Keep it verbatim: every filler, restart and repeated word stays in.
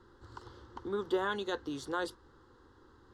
Move down, you got these nice